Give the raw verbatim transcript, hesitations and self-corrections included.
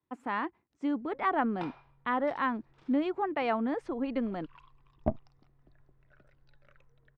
बासआ जोबोद आराममोन आरो आं नै घन्टायावनो सौहैदोंमोन।